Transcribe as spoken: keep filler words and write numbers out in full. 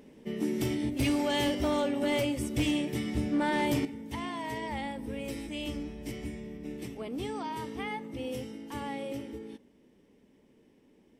You will always be my everything. When you are happy, I